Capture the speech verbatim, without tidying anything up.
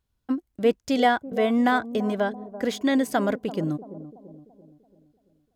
വെറ്റില, വെണ്ണ എന്നിവ കൃഷ്ണനു സമർപ്പിക്കുന്നു.